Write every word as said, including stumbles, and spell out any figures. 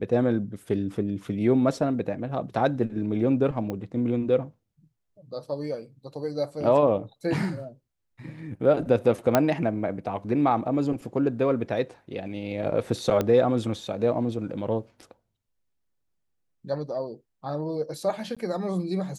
بتعمل في ال... في, ال... في اليوم مثلا بتعملها بتعدي المليون درهم والاتنين مليون درهم. ده طبيعي، ده طبيعي، ده في في اه في- يعني. لا ده, ده في كمان احنا م- متعاقدين مع امازون في كل الدول بتاعتها، يعني آه، في السعوديه امازون السعوديه وامازون الامارات. جامد قوي. انا الصراحه شركه امازون دي بحس